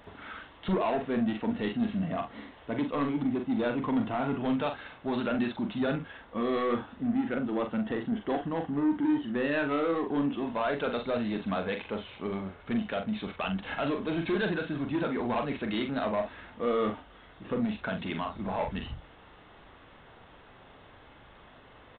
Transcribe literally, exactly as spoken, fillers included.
zu aufwendig vom Technischen her. Da gibt es auch noch übrigens jetzt diverse Kommentare drunter, wo sie dann diskutieren, äh, inwiefern sowas dann technisch doch noch möglich wäre und so weiter. Das lasse ich jetzt mal weg, das äh, finde ich gerade nicht so spannend. Also das ist schön, dass ihr das diskutiert habt, ich habe überhaupt nichts dagegen, aber äh, für mich kein Thema, überhaupt nicht.